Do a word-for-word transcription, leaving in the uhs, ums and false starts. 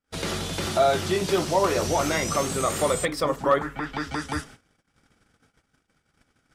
Uh, Ginger Warrior, what a name, comes in that follow. Thank you so much, bro.